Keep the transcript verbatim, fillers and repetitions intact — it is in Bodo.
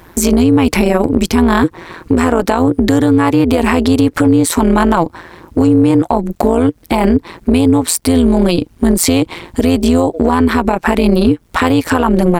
जिनै मायथाइयाव बिथाङा भारतआव दोरोङारि देरहागिरिफोरनि सन्मानाव women of gold and main of steel मुङै मोनसे रेडिअ' वान हाबाफारिनि फारि खालामदोंमोन।